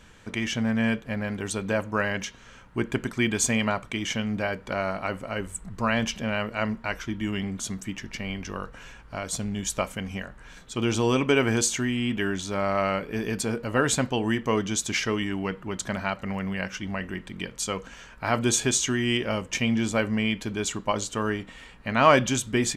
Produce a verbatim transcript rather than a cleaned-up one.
application in it, and then there's a dev branch with typically the same application that uh, I've, I've branched, and I'm, I'm actually doing some feature change or uh, some new stuff in here. So there's a little bit of a history. There's uh, it, it's a, a very simple repo just to show you what, what's going to happen when we actually migrate to Git. So I have this history of changes I've made to this repository, and now I just basically